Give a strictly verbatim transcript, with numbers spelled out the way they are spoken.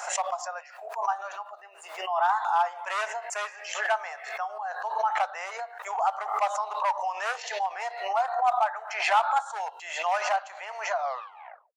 sua parcela de culpa, mas nós não podemos ignorar a empresa que fez o desligamento. Então, é toda uma cadeia e a preocupação do PROCON neste momento não é com o apagão que já passou, que nós já tivemos já...